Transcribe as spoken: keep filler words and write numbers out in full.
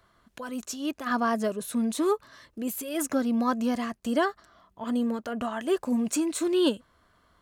परिचित आवाजहरू सुन्छु, विशेष गरी मध्यराततिर अनि म त डरले खुम्चिन्छु नि।